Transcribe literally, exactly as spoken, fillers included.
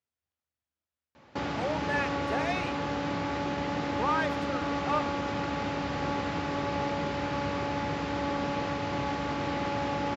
On that day, drive turn up.